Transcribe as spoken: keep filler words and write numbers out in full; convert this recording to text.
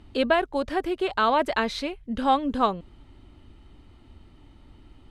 এবার কোথা থেকে আওয়াজ আসে ঢং ঢং।